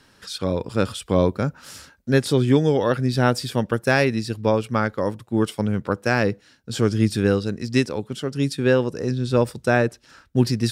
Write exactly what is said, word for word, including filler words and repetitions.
gesproken. Net zoals jongere organisaties van partijen die zich boos maken over de koers van hun partij een soort ritueel zijn, is dit ook een soort ritueel wat eens in zoveel tijd moet die